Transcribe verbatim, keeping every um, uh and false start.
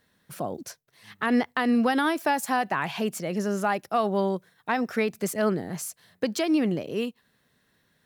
fault. And and when I first heard that, I hated it because I was like, oh, well, I haven't created this illness. But genuinely,